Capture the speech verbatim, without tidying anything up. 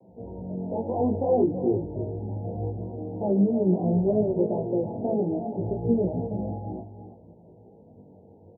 That's what I'm saying to you. I mean, I'm worried about their permanent disappearance.